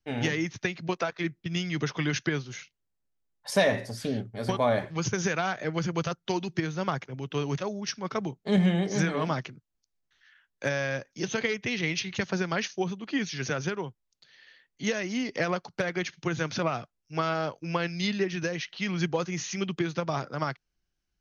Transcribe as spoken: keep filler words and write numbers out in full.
E Hum. aí você tem que botar aquele pininho pra escolher os pesos. Certo, sim, eu sei Quando qual é. você zerar, é você botar todo o peso da máquina. Botou até o último, acabou. Uhum, Você zerou a uhum. máquina. É, e só que aí tem gente que quer fazer mais força do que isso, já zerou. E aí ela pega, tipo, por exemplo, sei lá, uma, uma anilha de dez quilos e bota em cima do peso da, barra, da máquina.